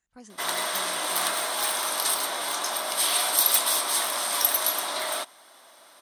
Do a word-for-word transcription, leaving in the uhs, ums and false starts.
Presently,